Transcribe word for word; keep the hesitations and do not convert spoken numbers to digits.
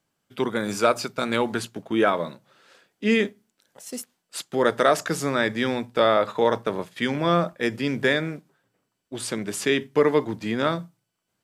организацията не е обезпокоявано. И според разказа на един от а, хората във филма, един ден, осемдесет и първа година,